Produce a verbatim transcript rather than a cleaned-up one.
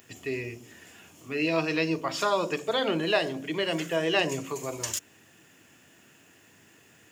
Este, mediados del año pasado, temprano en el año, primera mitad del año fue cuando